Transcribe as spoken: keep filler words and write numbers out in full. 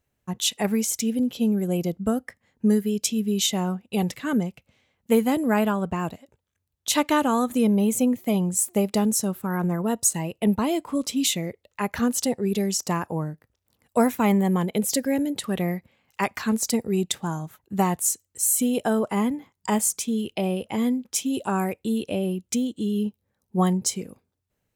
watch every Stephen King-related book, movie, T V show, and comic, they then write all about it. Check out all of the amazing things they've done so far on their website and buy a cool t-shirt at constant readers dot org. Or find them on Instagram and Twitter at constant read twelve. That's C O N S T A N T R E A D E one two.